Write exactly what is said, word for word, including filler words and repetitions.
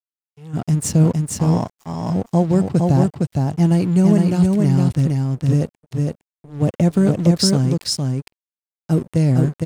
And so, and so, I'll, I'll work with I'll that. Work with that. And I know and enough, I know now, enough that, now that that whatever it looks like, looks like out there, out